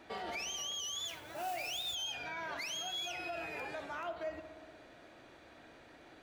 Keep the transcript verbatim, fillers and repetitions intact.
மாவு பேசி